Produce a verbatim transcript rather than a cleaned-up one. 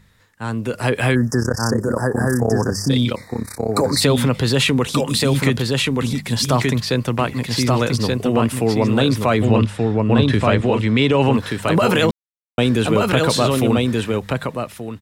And how how does this and how, how does he got himself in a position where he got himself in a position where he can starting centre back next season? Let us know. One four one nine five one four one nine two five. What have you made of him? And whatever else mind as well. Pick up that phone. Mind as well. Pick up that phone.